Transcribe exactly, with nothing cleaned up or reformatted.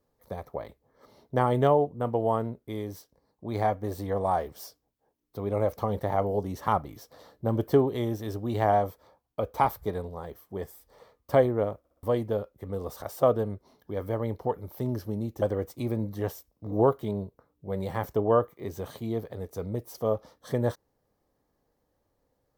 that way. Now, I know number one is we have busier lives, so we don't have time to have all these hobbies. Number two is is we have a tafkid in life with Torah, Avodah, Gemilas Chasadim. We have very important things we need to, whether it's even just working when you have to work is a chiyuv and it's a mitzvah. Chinuch